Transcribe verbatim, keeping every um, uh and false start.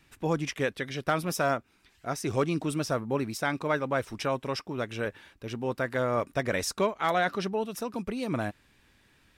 v pohodičke, takže tam sme sa asi hodinku sme sa boli vysánkovať, lebo aj fučalo trošku, takže, takže bolo tak, tak resko, ale akože bolo to celkom príjemné.